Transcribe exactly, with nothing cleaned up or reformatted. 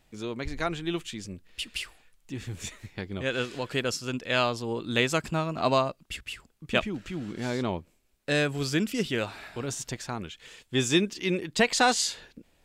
So mexikanisch in die Luft schießen. Piu, piu. Die, ja, genau. Ja, das, okay, das sind eher so Laserknarren, aber piu, piu. Piu, ja. piu, piu. Ja, genau. Äh, wo sind wir hier? Oder ist es texanisch? Wir sind in Texas,